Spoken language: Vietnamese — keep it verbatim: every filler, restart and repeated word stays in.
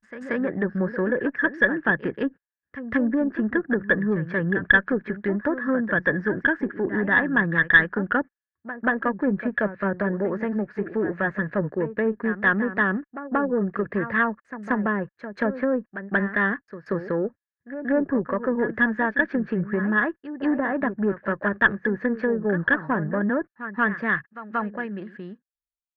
sẽ nhận được một số lợi ích hấp dẫn và tiện ích. Thành viên chính thức được tận hưởng trải nghiệm cá cược trực tuyến tốt hơn và tận dụng các dịch vụ ưu đãi mà nhà cái cung cấp. Bạn có quyền truy cập vào toàn bộ danh mục dịch vụ và sản phẩm của P Q tám mươi tám, bao gồm cược thể thao, sòng bài, trò chơi, bắn cá, xổ số. Game thủ có cơ hội tham gia các chương trình khuyến mãi, ưu đãi đặc biệt và quà tặng từ sân chơi gồm các khoản bonus, hoàn trả, vòng quay miễn phí.